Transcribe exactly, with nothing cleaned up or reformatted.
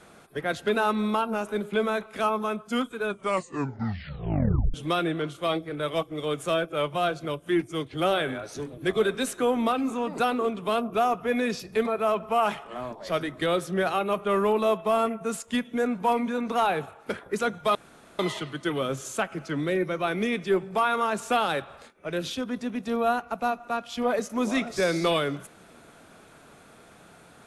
Wenn kein Spinner am Mann hast, den Flimmerkram, wann tust du das doch? Ich Money mit Schrank in der Rock'n'Roll-Zeit, da war ich noch viel zu klein. Ne gute Disco, Mann, so dann und wann, da bin ich immer dabei. Schau die Girls mir an auf der Rollerbahn, das gibt mir einen Bomben-Drive. Ich sag bam, shubidua, suck it to me, baby, I need you by my side. Oder shubidua, abab, shua ist Musik der neuen